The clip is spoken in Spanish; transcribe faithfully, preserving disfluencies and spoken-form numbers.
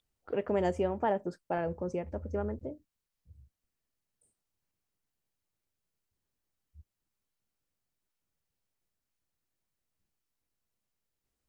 recomendación para, tus, para un concierto próximamente?